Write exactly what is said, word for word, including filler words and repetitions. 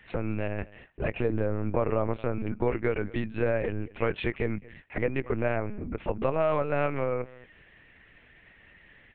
مثلا الاكل اللي من بره، مثلا البرجر، البيتزا، الفرايد تشيكن، الحاجات دي كلها بتفضلها ولا ما